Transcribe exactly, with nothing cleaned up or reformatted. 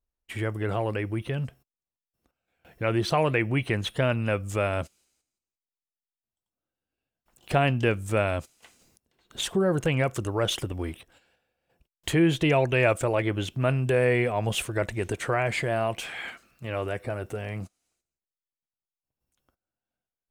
Did you have a good holiday weekend? You know, these holiday weekends kind of, uh, kind of uh, screw everything up for the rest of the week. Tuesday all day, I felt like it was Monday. Almost forgot to get the trash out. You know, that kind of thing.